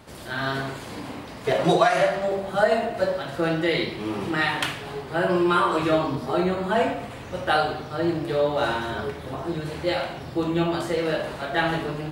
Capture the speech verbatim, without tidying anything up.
Kẹt mụ ấy hơi bất bật khơi gì mà hơi máu ở dùng hơi nhung hết bất từ hơi nhung vô và máu vô tiếp quân nhung mà xe về đang thì quân